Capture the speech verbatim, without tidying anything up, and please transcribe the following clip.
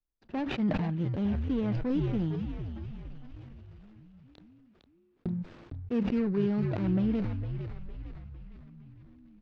Instruction on the A C S Weekly. If your wheels are made of